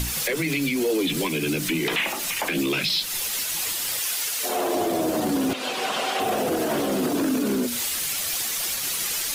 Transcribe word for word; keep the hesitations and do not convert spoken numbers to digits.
Everything you always wanted in a beer, and less.